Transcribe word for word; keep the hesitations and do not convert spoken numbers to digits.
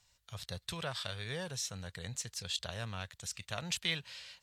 auf der Turracher Höhe, das ist an der Grenze zur Steiermark, das Gitarrenspiel.